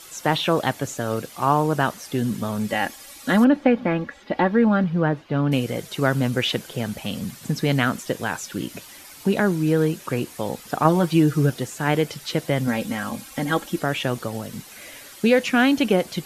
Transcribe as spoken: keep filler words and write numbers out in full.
special episode all about student loan debt. I want to say thanks to everyone who has donated to our membership campaign since we announced it last week. We are really grateful to all of you who have decided to chip in right now and help keep our show going. We are trying to get to